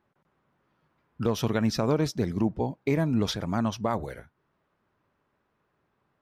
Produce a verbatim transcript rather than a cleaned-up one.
Los organizadores del grupo eran los hermanos Bauer.